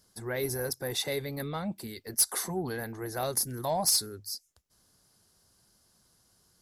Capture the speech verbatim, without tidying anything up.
razors by shaving a monkey. It's cruel and results in lawsuits.